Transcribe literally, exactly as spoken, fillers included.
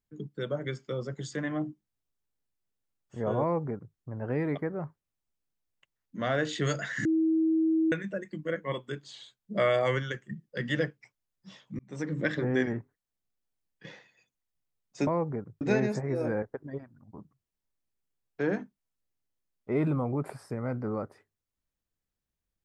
كنت بحجز تذاكر سينما. يا ف راجل من غيري كده. معلش بقى. رنيت عليك امبارح ما ردتش، اعمل لك ايه؟ اجي لك؟ انت ساكن في اخر الدنيا. ايه راجل، صدقني ايه يا تحجز اسطى. فيلم ايه اللي موجود؟ ايه؟ ايه اللي موجود في السينمات دلوقتي؟